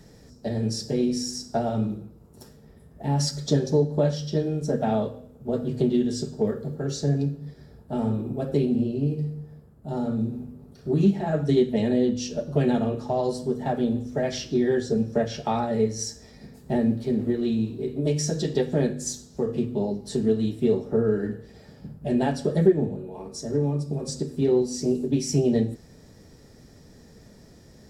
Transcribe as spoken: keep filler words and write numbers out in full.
and space. Um, ask gentle questions about what you can do to support the person, um, what they need. Um, we have the advantage of going out on calls with having fresh ears and fresh eyes, and can really, it makes such a difference for people to really feel heard. And that's what everyone wants. Everyone wants to feel seen, to be seen. And